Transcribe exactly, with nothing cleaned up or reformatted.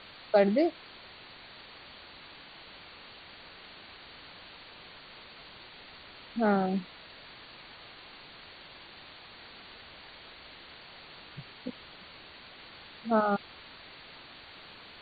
कर दे। हाँ। हाँ।